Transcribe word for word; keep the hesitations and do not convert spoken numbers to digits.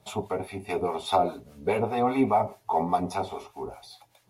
Superficie dorsal verde oliva con manchas oscuras.